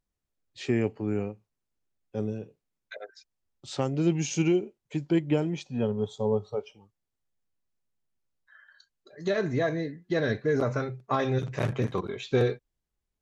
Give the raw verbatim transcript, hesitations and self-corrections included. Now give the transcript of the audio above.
şey yapılıyor. Yani Evet. sende de bir sürü feedback gelmişti yani böyle salak saçma. Geldi yani genellikle zaten aynı template oluyor. İşte